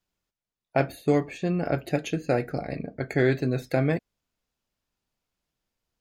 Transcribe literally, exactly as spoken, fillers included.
Absorption of tetracycline occurs in the stomach.